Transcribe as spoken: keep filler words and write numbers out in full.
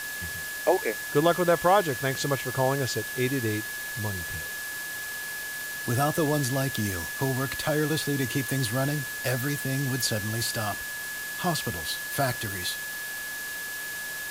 Okay. Good luck with that project. Thanks so much for calling us at eight eight eight, money pit. Without the ones like you, who work tirelessly to keep things running, everything would suddenly stop. Hospitals, factories,